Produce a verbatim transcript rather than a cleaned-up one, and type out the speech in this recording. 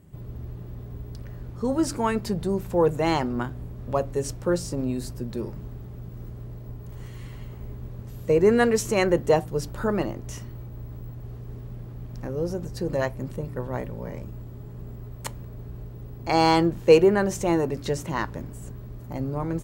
Who is going to do for them what this person used to do? They didn't understand that death was permanent. Now, those are the two that I can think of right away. And they didn't understand that it just happens. And Norman